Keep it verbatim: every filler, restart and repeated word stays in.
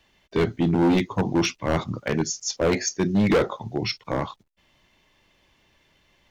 der Benue-Kongo-Sprachen eines Zweigs der Niger-Kongo-Sprachen.